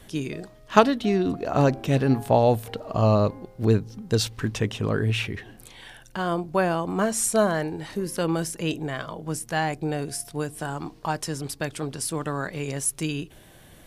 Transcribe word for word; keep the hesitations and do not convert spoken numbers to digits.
you. How did you uh, get involved uh, with this particular issue? Um, well, my son, who's almost eight now, was diagnosed with um, autism spectrum disorder, or A S D.